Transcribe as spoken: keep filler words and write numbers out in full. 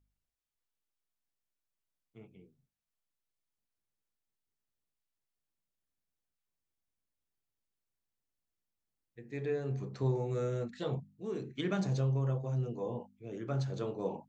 ừ, ừ. 애들은 보통은 그냥 뭐 일반 자전거라고 하는 거, 그냥 일반 자전거